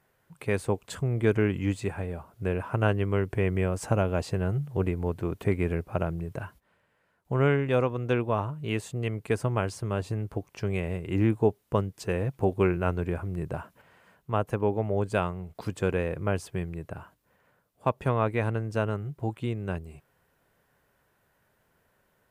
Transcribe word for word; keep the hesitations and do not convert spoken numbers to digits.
계속 청결을 유지하여 늘 하나님을 뵈며 살아가시는 우리 모두 되기를 바랍니다. 오늘 여러분들과 예수님께서 말씀하신 복 중에 일곱 번째 복을 나누려 합니다. 마태복음 오 장 구 절의 말씀입니다. 화평하게 하는 자는 복이 있나니